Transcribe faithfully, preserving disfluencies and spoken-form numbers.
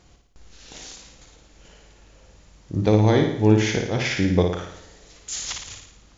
давай больше ошибок